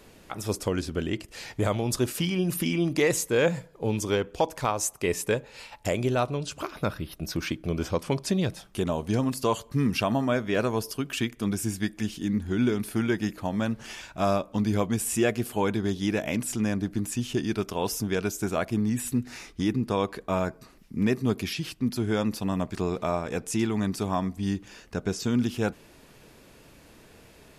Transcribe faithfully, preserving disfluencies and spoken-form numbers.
ganz was Tolles überlegt. Wir haben unsere vielen, vielen Gäste, unsere Podcast-Gäste, eingeladen, uns Sprachnachrichten zu schicken und es hat funktioniert. Genau, wir haben uns gedacht, hm, schauen wir mal, wer da was zurückschickt und es ist wirklich in Hülle und Fülle gekommen und ich habe mich sehr gefreut über jede einzelne und ich bin sicher, ihr da draußen werdet das auch genießen, jeden Tag nicht nur Geschichten zu hören, sondern ein bisschen Erzählungen zu haben, wie der persönliche